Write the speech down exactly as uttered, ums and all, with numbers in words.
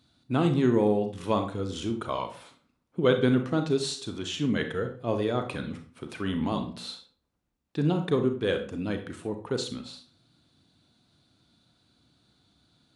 Nine-year-old Vanka Zhukov, who had been apprenticed to the shoemaker Alyakin for three months, did not go to bed the night before Christmas.